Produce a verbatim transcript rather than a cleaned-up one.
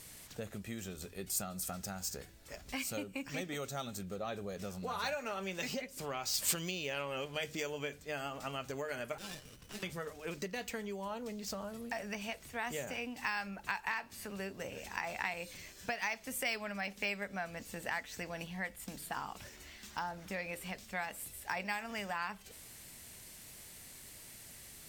their computers, it sounds fantastic. Yeah. So maybe you're talented, but either way, it doesn't well, matter. Well, I don't know. I mean, the hip thrust, for me, I don't know, it might be a little bit, you know, I'm going to have to work on that. But I think, for, did that turn you on when you saw him? Uh, the hip thrusting? Yeah. Um, uh, absolutely. I, I, but I have to say, one of my favorite moments is actually when he hurts himself um, doing his hip thrusts. I not only laughed,